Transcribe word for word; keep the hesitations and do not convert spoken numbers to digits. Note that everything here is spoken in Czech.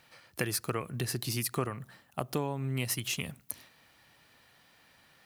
tedy skoro deset tisíc korun, a to měsíčně.